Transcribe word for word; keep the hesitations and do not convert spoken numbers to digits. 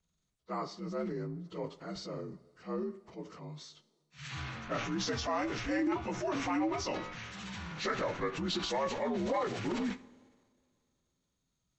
That's Novelium dot so, code podcast. Bet three sixty-five is paying out before the final whistle. Check out Bet three sixty-five's unrivaled movie.